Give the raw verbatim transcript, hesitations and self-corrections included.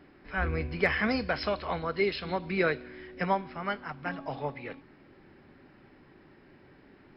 فرمایید دیگه همه بساط آماده، شما بیاید. امام فرمان اول آقا بیاد.